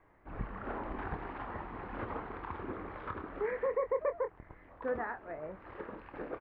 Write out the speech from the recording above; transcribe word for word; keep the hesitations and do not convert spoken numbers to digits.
Go that way.